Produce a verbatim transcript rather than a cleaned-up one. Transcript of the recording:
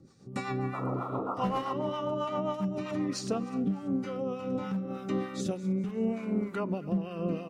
Ay, Sandunga, Sandunga, mamá.